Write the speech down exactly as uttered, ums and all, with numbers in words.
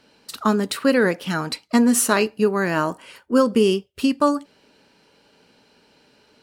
on the Twitter account, and the site U R L will be people